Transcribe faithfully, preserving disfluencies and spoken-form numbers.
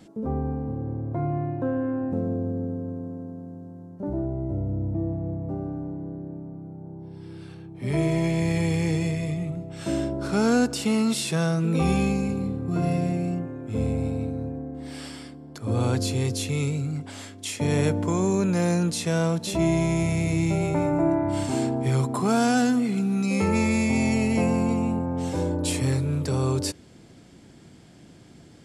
云和天相依为命，多接近却不能交集。有关于你全都